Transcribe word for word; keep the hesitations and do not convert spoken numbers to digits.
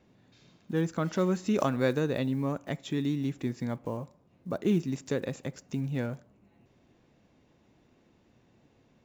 there is controversy on whether the animal actually lived in Singapore but it is listed as extinct here